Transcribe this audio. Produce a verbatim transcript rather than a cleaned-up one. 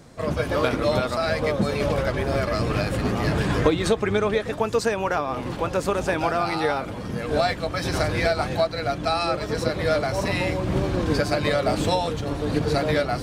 No, claro, no claro. saben que pueden ir por camino de herradura, definitivamente. Oye, ¿esos primeros viajes cuánto se demoraban? ¿Cuántas horas se demoraban ah, en llegar? El Guaycomé se salía a las cuatro de la tarde, se salía a las seis, se salía a las ocho, se salía a las